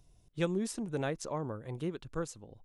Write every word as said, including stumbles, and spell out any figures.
He unloosened the knight's armor and gave it to Percival.